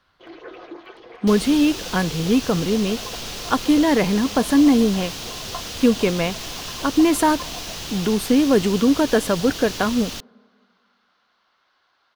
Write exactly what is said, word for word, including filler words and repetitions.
مجھے ایک اندھیرے کمرے میں اکیلا رہنا پسند نہیں ہے کیونکہ میں اپنے ساتھ دوسرے وجودوں کا تصور کرتا ہوں۔